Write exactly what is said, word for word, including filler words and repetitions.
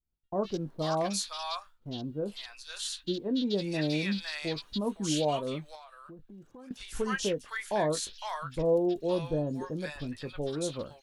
Arkansas, Arkansas Kansas, Kansas, the Indian, the Indian name, name for smoky, for smoky water, water, with the French, the French prefix, prefix arc, arc, bow, or bend or in the principal river. river.